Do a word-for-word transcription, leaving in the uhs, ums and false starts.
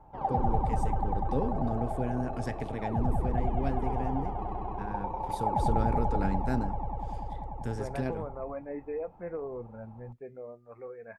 por lo que se cortó no lo fueran a, o sea, que el regaño no fuera igual de grande a pues, solo, solo haber roto la ventana. Entonces, suena claro. Como una buena idea, pero realmente no, no lo era.